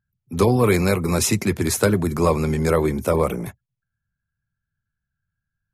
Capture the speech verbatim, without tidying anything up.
Доллар и энергоносители перестали быть главными мировыми товарами.